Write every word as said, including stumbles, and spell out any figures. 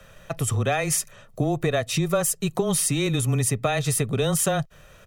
rurais, cooperativas e conselhos municipais de segurança